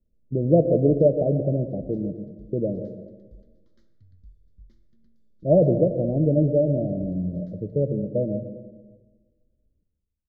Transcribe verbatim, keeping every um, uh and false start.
بالظبط ربنا كده ساعدني كمان ساعتين كده يعني. اه بالظبط انا عندي ناس دايما اساسيه في المكان.